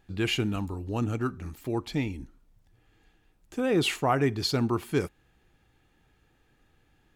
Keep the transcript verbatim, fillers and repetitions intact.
edition number one hundred fourteen. Today is Friday, December fifth.